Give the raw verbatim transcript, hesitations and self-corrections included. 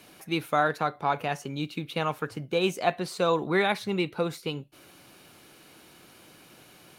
to the Fire Talk podcast and YouTube channel. For today's episode, we're actually going to be posting